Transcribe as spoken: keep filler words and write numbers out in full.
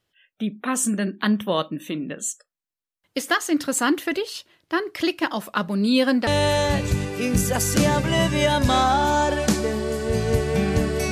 die passenden Antworten findest. Ist das interessant für dich? Dann klicke auf Abonnieren. Insaciable de amarte.